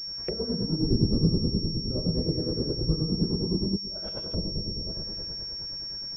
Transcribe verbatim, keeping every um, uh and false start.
The Bay Area